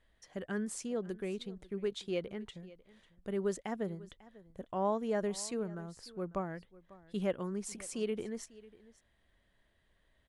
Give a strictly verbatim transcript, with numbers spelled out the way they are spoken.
had unsealed the grating through which he had entered, but it was evident that all the other sewer mouths were barred. He had only succeeded in